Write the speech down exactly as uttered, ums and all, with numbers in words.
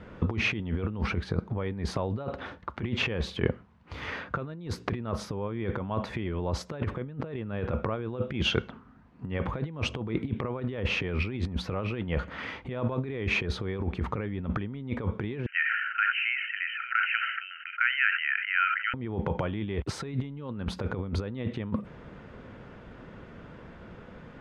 допущение вернувшихся войны солдат к причастию. Канонист тринадцатого века Матфей Властарь в комментарии на это правило пишет: «Необходимо, чтобы и проводящая жизнь в сражениях, и обогряющая свои руки в крови наплеменников прежде его попалили соединенным с таковым занятием